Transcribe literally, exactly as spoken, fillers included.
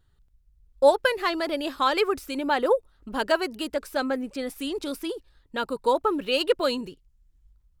"Oppenheimer" అనే Hollywood సినిమాలో భగవద్గీతకు సంబంధించిన సీన్ చూసి నాకు కోపం రేగిపోయింది.